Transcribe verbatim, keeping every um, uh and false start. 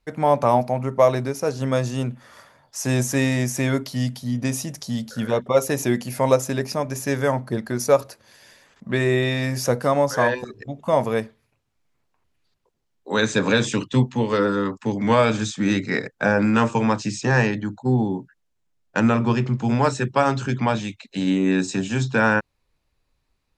Complètement, t'as entendu parler de ça, j'imagine. C'est, c'est, c'est eux qui, qui décident qui, qui va passer, c'est eux qui font la sélection des C V en quelque sorte. Mais ça commence à en faire Ouais, beaucoup en vrai. ouais, c'est vrai, surtout pour, euh, pour moi, je suis un informaticien et du coup, un algorithme pour moi, c'est pas un truc magique et c'est juste un